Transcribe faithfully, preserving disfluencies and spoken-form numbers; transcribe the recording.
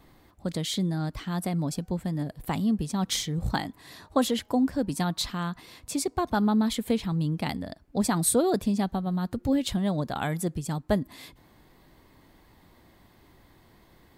或者是呢他在某些部分的反应比较迟缓，或者是功课比较差，其实爸爸妈妈是非常敏感的。我想所有天下爸爸妈妈都不会承认我的儿子比较笨，